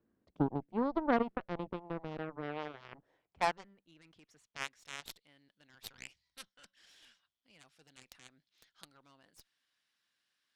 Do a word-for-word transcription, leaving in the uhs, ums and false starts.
to keep me fueled and ready for anything, no matter where I am. Kevin even keeps his bag stashed in the nursery, you know, for the nighttime hunger moments.